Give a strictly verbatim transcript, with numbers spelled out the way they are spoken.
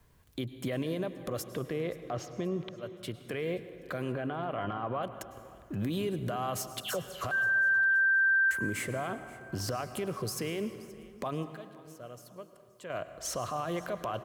इत्यनेन प्रस्तुते अस्मिन् चलच्चित्रे कंगना रणावत, वीर दास मिश्रा, जाकिर हुसैन, पंकज सरस्वत च सहायकपात्र